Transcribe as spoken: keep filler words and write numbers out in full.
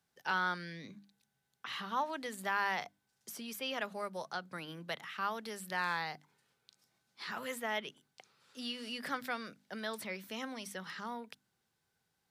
Um, how does that... So you say you had a horrible upbringing, but how does that... How is that... You, you come from a military family, so how